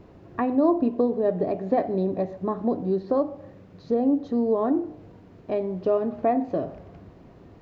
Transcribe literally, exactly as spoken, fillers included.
I know people who have the exact name as Mahmood Yusof, Zeng Shouyin and John Fraser